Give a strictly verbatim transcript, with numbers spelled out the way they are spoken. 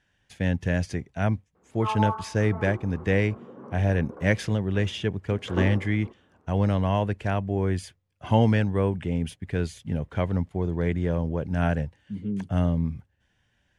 It's fantastic. I'm fortunate enough to say back in the day, I had an excellent relationship with Coach Landry. I went on all the Cowboys home and road games because, you know, covering them for the radio and whatnot. And mm-hmm. um,